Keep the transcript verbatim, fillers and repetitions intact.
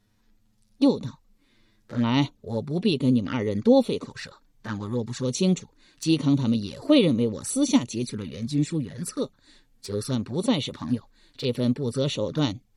又道：本来我不必跟你们二人多费口舌，但我若不说清楚，嵇康他们也会认为我私下截取了袁军书原册，就算不再是朋友，这份不择手段